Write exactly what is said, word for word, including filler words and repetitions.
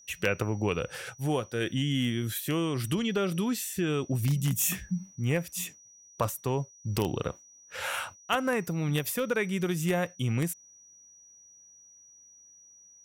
две тысячи пятого года. Вот, и все, жду не дождусь увидеть нефть по сто долларов. А на этом у меня все, дорогие друзья, и мы...